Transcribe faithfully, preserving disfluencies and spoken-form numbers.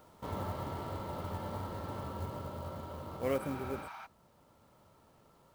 What do I think of it?